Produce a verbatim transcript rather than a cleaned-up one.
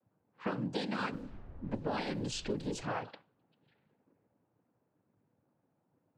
From then on, the boy understood his heart.